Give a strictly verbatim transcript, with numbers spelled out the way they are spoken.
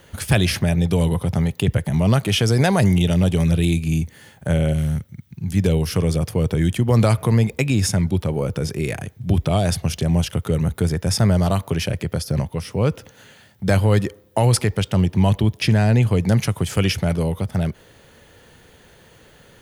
felismerni dolgokat, amik képeken vannak, és ez egy nem annyira nagyon régi ö, videósorozat volt a YouTube-on, de akkor még egészen buta volt az á i. Buta, ezt most ilyen macskakörmök közé teszem, mert már akkor is elképesztően okos volt, de hogy ahhoz képest, amit ma tud csinálni, hogy nem csak, hogy felismer dolgokat, hanem